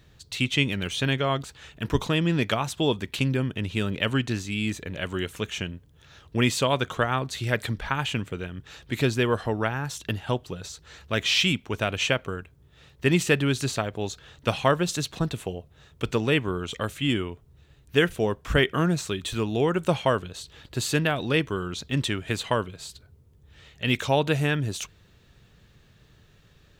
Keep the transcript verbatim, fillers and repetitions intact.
teaching in their synagogues, and proclaiming the gospel of the kingdom and healing every disease and every affliction. When he saw the crowds, he had compassion for them, because they were harassed and helpless, like sheep without a shepherd. Then he said to his disciples, "The harvest is plentiful, but the laborers are few. Therefore pray earnestly to the Lord of the harvest to send out laborers into his harvest." And he called to him his